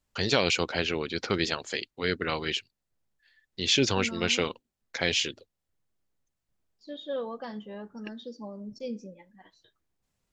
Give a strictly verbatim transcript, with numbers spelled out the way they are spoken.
很小的时候开始我就特别想飞，我也不知道为什么。你是从可能什么时候开始的？就是我感觉可能是从近几年开始。